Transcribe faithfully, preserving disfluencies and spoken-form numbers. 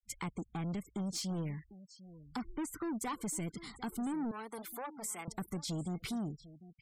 at the end of each year. A fiscal deficit of no more than four percent of the G D P.